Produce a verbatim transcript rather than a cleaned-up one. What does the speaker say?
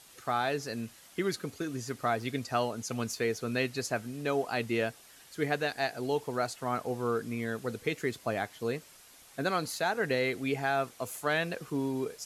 prize, and he was completely surprised. You can tell in someone's face when they just have no idea. So we had that at a local restaurant over near where the Patriots play, actually. And then on Saturday, we have a friend who